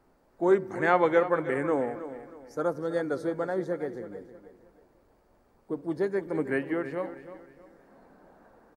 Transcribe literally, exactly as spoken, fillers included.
કોઈ ભણ્યા વગર પણ બહેનો સરસ મજાની રસોઈ બનાવી શકે છે? કોઈ પૂછે છે કે તમે ગ્રેજ્યુએટ છો?